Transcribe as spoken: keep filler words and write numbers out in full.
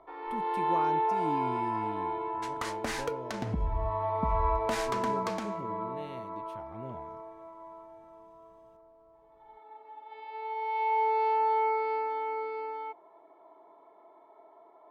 tutti quanti vorrebbero un luogo comune, diciamo.